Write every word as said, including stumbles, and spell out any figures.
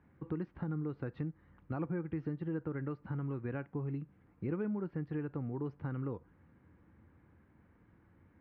తొలి స్థానంలో సచిన్, నలభై ఒకటి సెంచరీలతో రెండో స్థానంలో విరాట్ కోహ్లీ, ఇరవై మూడు సెంచరీలతో మూడో స్థానంలో